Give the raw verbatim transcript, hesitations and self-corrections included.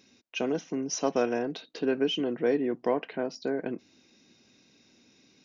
Jonathan Sutherland, television and radio broadcaster and